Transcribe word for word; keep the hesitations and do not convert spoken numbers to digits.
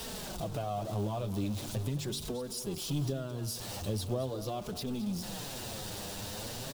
about a lot of the adventure sports that he does, as well as opportunities